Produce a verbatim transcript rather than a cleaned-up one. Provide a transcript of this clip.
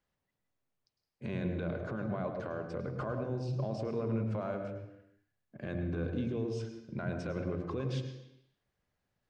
And uh, current wild cards are the Cardinals, also at eleven and five, and the Eagles, nine and seven, who have clinched.